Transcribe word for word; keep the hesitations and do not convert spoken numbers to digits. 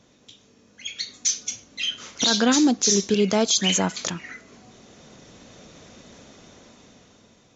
программа телепередач на завтра